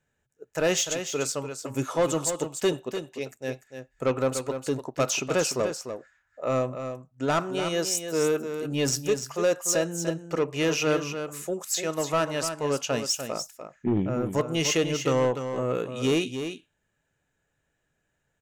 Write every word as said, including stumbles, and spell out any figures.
treści, treści które, są, które są wychodzą, wychodzą z podtynku, ten piękny program z podtynku Patrzy Breslau. Dla mnie jest niezwykle cennym probierzem funkcjonowania społeczeństwa w odniesieniu do jej